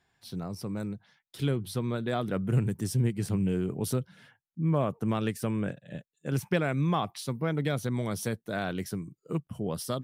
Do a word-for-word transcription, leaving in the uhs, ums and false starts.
som en klubb som det aldrig har brunnit i så mycket som nu. Och så möter man liksom, eller spelar en match som på ändå ganska många sätt är liksom upphåsad.